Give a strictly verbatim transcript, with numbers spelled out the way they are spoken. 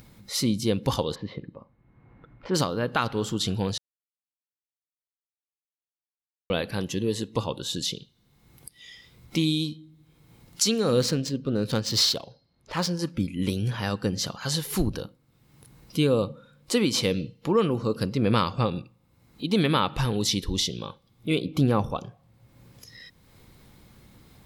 是一件不好的事情吧？至少在大多数情况下来看，绝对是不好的事情。第一，金额甚至不能算是小，它甚至比零还要更小，它是负的。第二，这笔钱不论如何肯定没办法换，一定没办法判无期徒刑嘛，因为一定要还。